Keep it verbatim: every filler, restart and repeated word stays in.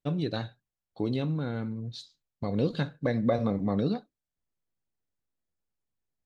Nhóm gì ta? Của nhóm à, màu nước ha, ban ban màu, màu nước á.